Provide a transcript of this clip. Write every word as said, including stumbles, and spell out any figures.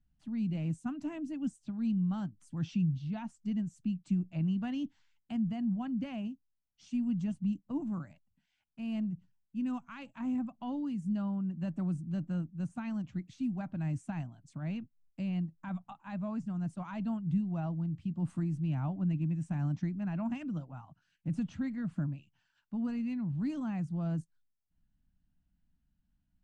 three days. Sometimes it was three months where she just didn't speak to anybody. And then one day she would just be over it. And, you know, I, I have always known that there was that the, the silent treat, she weaponized silence. Right. And I've, I've always known that. So I don't do well when people freeze me out, when they give me the silent treatment. I don't handle it well. It's a trigger for me. But what I didn't realize was